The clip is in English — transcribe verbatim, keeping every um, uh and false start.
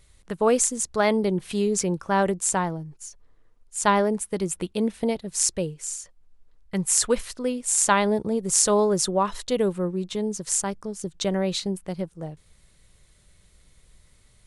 The voices blend and fuse in clouded silence, silence that is the infinite of space. And swiftly, silently, the soul is wafted over regions of cycles of generations that have lived.